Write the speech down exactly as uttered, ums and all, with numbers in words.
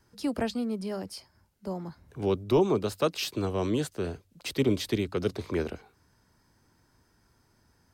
Какие упражнения делать дома? Вот дома достаточно вам места четыре на четыре квадратных метра.